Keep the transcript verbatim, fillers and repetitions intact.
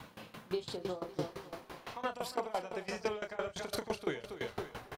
dwieście złotych. Ona to wszystko prawda, te wizyty do lekarza, wszystko kosztuje.